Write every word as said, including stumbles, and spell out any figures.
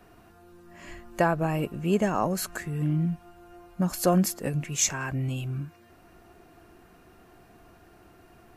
Dabei weder auskühlen noch sonst irgendwie Schaden nehmen.